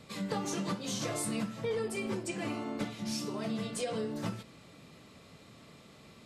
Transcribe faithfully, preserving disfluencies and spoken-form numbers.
Там живут несчастные люди, дикари. Что они не делают?